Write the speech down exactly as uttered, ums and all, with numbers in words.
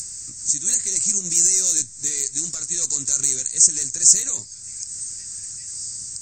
Si tuvieras que elegir un video de, de, de un partido contra River, ¿es el del tres cero?